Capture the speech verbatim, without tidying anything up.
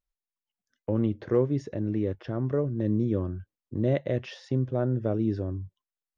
Oni trovis en lia ĉambro nenion, ne eĉ simplan valizon.